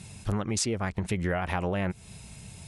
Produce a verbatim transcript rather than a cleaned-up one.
And let me see if I can figure out how to land.